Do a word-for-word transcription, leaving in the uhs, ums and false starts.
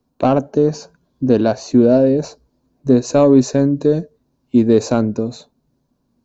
partes de las ciudades de São Vicente y de Santos.